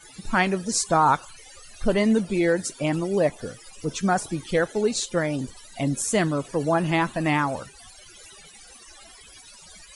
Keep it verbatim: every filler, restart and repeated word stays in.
a pint of the stock, put in the beards and the liquor, which must be carefully strained, and simmer for one half an hour.